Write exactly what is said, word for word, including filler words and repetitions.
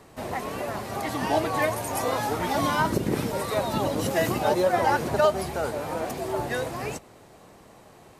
Het is een bommetje. Daarnaast. Je ontsteekt op.